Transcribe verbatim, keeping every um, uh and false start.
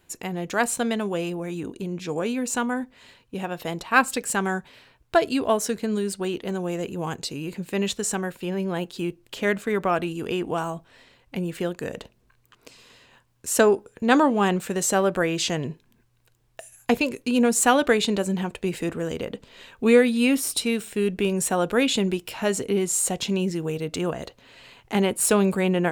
and address them in a way where you enjoy your summer, you have a fantastic summer, but you also can lose weight in the way that you want to. You can finish the summer feeling like you cared for your body, you ate well, and you feel good. So number one, for the celebration, I think, you know, celebration doesn't have to be food related. We are used to food being celebration because it is such an easy way to do it. And it's so ingrained in our